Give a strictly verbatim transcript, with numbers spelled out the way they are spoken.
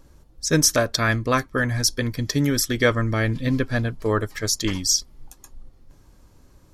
Since that time, Blackburn has been continuously governed by an independent Board of Trustees.